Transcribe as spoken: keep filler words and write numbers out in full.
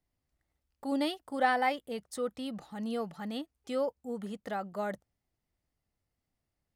कुनै कुरालाई एकचोटि भनियो भने त्यो ऊभित्र गढ्छ।